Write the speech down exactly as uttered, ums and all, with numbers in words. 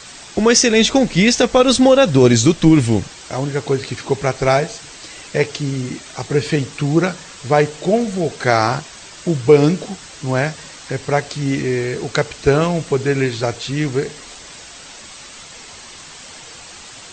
Uma excelente conquista para os moradores do Turvo. A única coisa que ficou para trás é que a prefeitura vai convocar o banco, não é, é para que eh, o capitão, o Poder Legislativo